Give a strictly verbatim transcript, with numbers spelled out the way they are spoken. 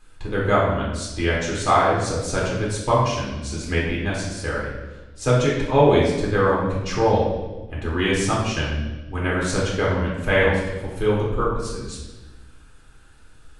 to their governments the exercise of such of its functions as may be necessary, subject always to their own control, and to reassumption whenever such government fails to fulfill the purposes